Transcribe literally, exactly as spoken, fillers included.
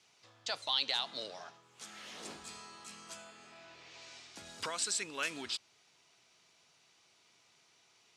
to find out more. Processing language